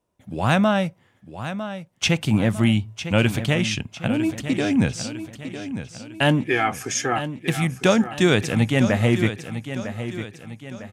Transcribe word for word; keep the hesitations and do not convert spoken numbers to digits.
Why am I why am I checking every checking notification? Every, I don't need to be doing this. I don't need to be doing this. And yeah, for sure. And if yeah, you don't sure. do it, and again behavior and again behavior and again behavior